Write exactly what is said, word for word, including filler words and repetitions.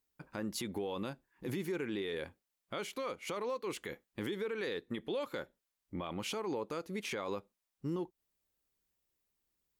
Антигона, Виверлея. «А что, Шарлотушка, Виверлея неплохо?» Мама Шарлотта отвечала: «Ну,